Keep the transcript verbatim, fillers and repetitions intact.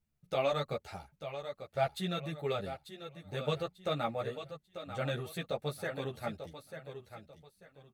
ତଳର କଥା ତଳର କଥା ପ୍ରାଚୀ ନଦୀ କୂଳରେ ଦେବଦତ୍ତ ନାମରେ ଜଣେ ଋଷି ତପସ୍ୟା କରୁଥାନ୍ତି।